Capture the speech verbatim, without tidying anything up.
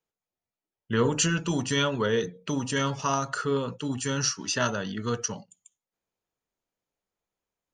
瘤枝杜鹃为杜鹃花科杜鹃属下的一个种。